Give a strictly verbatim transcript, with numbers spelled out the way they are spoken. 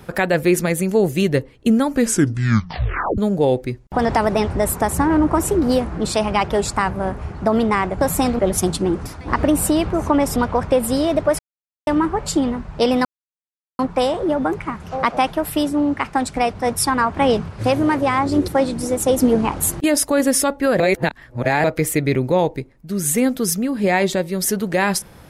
cada vez mais envolvida e não percebia num golpe. Quando eu estava dentro da situação, eu não conseguia enxergar que eu estava dominada, tô sendo pelo sentimento. A princípio, começou uma cortesia e depois uma rotina. Ele não não ter e eu bancar. Até que eu fiz um cartão de crédito adicional para ele. Teve uma viagem que foi de dezesseis mil reais. E as coisas só pioraram. Para perceber o golpe, duzentos mil reais já haviam sido gastos